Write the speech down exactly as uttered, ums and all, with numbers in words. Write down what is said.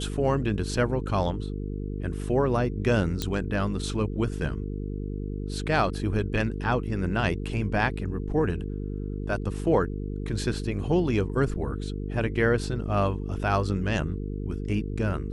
formed into several columns, and four light guns went down the slope with them. Scouts who had been out in the night came back and reported that the fort, consisting wholly of earthworks, had a garrison of a thousand men with eight guns.